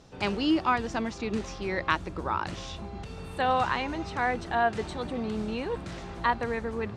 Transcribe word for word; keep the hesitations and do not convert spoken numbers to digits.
And we are the summer students here at the garage. So I am in charge of the children and youth at the Riverwood